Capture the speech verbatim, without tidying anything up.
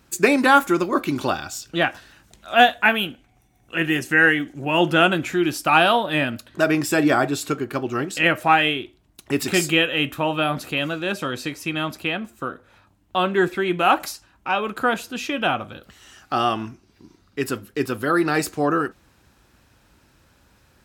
It's named after the working class. Yeah. Uh, I mean, it is very well done and true to style. And that being said, yeah, I just took a couple drinks. If I it's could ex- get a twelve-ounce can of this or a sixteen-ounce can for under three bucks, I would crush the shit out of it. Um, it's a it's a very nice porter.